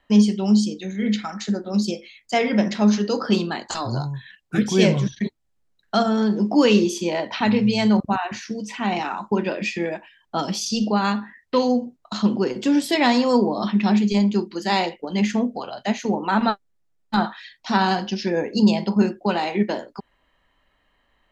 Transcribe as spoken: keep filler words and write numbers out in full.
那些东西，就是日常吃的东西，在日本超市都可以买到的，哦，而且就是，呃，贵一些。它这边的话，蔬菜啊，或者是呃西瓜都很贵。就是虽然因为我很长时间就不在国内生活了，但是我妈妈啊，她就是一年都会过来日本跟